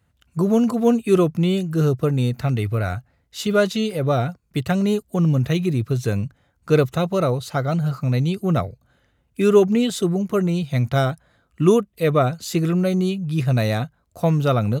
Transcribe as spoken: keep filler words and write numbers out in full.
गुबुन गुबुन इउरपनि गोहोफोरनि थान्दैफोरा शिवाजी एबा बिथांनि उनमोन्थायगिरिफोरजों गोरोबथाफोराव सागान होखांनायनि उनाव, इउरपनि सुबुंफोरनि हेंथा लुट एबा सिग्रोमनायनि गिहोनाया खम जालांनो हमदोंमोन।